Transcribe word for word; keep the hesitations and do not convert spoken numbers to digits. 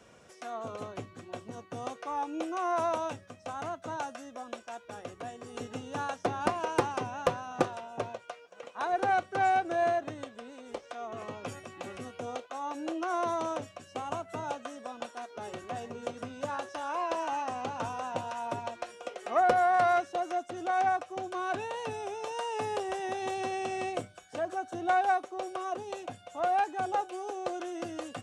মন তো কম নয় সারাটা জীবন কাটাই লাইলি আশা আরে প্রেমেরই বিষয় মন তো কম নয় সারাটা জীবন কাটাই লাইলি আশা ও সেজেছিল কুমারী সেজেছিল কুমারী হয়ে গেল বুড়ি